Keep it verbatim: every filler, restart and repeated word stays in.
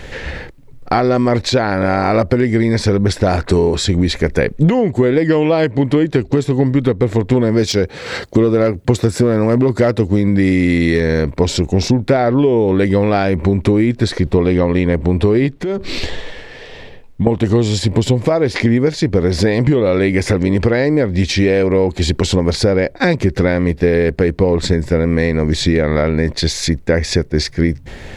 alla Marciana, alla Pellegrina sarebbe stato seguisca te. Dunque legaonline punto it, questo computer per fortuna invece quello della postazione non è bloccato, quindi eh, posso consultarlo. legaonline punto it, scritto legaonline punto it. Molte cose si possono fare, iscriversi per esempio la Lega Salvini Premier, dieci euro che si possono versare anche tramite PayPal senza nemmeno vi sia la necessità che siate iscritti